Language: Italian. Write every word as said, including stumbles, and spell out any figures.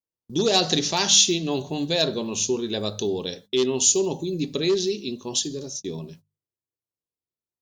Due altri fasci non convergono sul rilevatore e non sono quindi presi in considerazione.